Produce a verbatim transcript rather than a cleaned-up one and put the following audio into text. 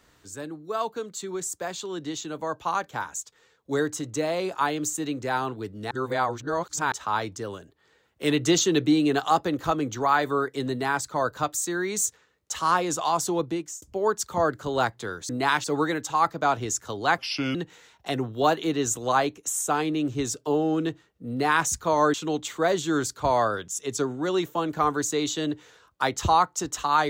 And welcome to a special edition of our podcast, where today I am sitting down with Ty Dillon. In addition to being an up-and-coming driver in the NASCAR Cup Series, Ty is also a big sports card collector. So we're going to talk about his collection and what it is like signing his own NASCAR National Treasures cards. It's a really fun conversation. I talked to Ty